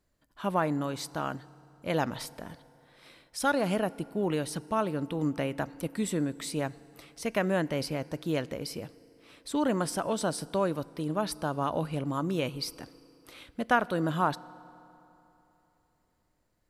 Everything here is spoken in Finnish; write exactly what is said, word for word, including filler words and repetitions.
havainnoistaan, elämästään. Sarja herätti kuulijoissa paljon tunteita ja kysymyksiä, sekä myönteisiä että kielteisiä. Suurimmassa osassa toivottiin vastaavaa ohjelmaa miehistä. Me tartuimme haastatteluun.